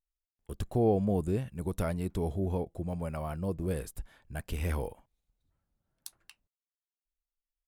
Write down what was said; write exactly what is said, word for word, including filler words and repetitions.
Ũtukũ wa ũmũthĩ nĩ gũtanyĩtwo huho kuma mwena wa North West na kĩheho.